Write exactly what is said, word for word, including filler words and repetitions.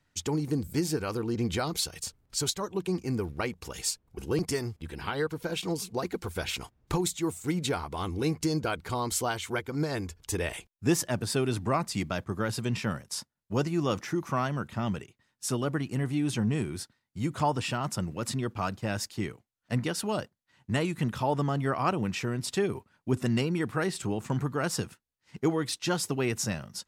don't even visit other leading job sites. So start looking in the right place. With LinkedIn, you can hire professionals like a professional. Post your free job on linkedin dot com slash recommend today. This episode is brought to you by Progressive Insurance. Whether you love true crime or comedy, celebrity interviews or news, you call the shots on what's in your podcast queue. And guess what? Now you can call them on your auto insurance too with the Name Your Price tool from Progressive. It works just the way it sounds.